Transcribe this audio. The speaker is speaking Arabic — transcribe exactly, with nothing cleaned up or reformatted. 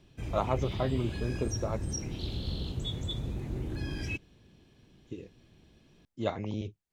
على حسب حجم البرينتر بتاعتي. يعني